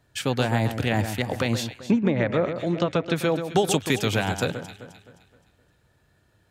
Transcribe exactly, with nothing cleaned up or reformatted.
Dus wilde hij het bedrijf ja, opeens niet meer hebben, omdat er te veel bots op Twitter zaten.